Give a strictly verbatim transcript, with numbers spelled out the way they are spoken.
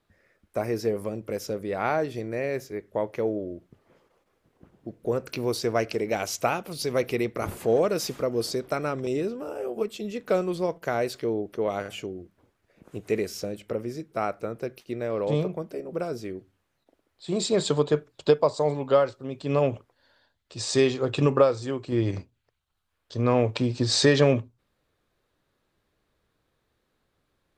tá reservando para essa viagem, né? Cê- Qual que é o, o quanto que você vai querer gastar, você vai querer ir para fora, se para você tá na mesma, eu vou te indicando os locais que eu, que eu acho interessante para visitar, tanto aqui na Europa Sim, quanto aí no Brasil. sim, sim. Se eu vou ter, ter passar uns lugares para mim que não, que seja aqui no Brasil, que, que não, que, que sejam